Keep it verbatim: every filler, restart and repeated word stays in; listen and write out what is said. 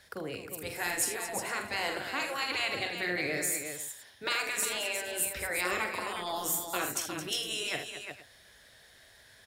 Glades, because you have been highlighted in various magazines, periodicals, on T V.